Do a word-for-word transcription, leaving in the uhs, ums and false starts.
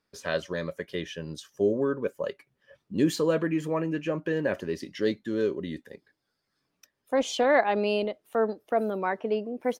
has ramifications forward with like new celebrities wanting to jump in after they see Drake do it? What do you think? For sure. I mean, from from the marketing perspective,